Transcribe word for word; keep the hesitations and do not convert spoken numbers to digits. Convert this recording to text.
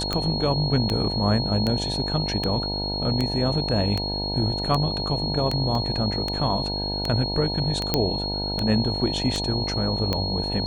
next Covent Garden window of mine I notice a country dog, only the other day, who had come up to Covent Garden Market under a cart and had broken his cord, an end of which he still trailed along with him.